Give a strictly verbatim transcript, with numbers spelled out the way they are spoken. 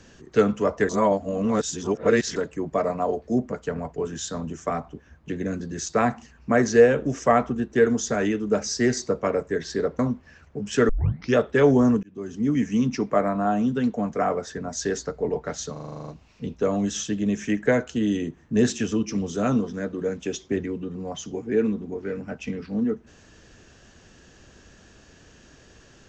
tanto a terceira, uma desculpa que o Paraná ocupa, que é uma posição de fato de grande destaque, mas é o fato de termos saído da sexta para a terceira. Então, observou que até o ano de dois mil e vinte o Paraná ainda encontrava-se na sexta colocação. Então, isso significa que, nestes últimos anos, né, durante este período do nosso governo, do governo Ratinho Júnior,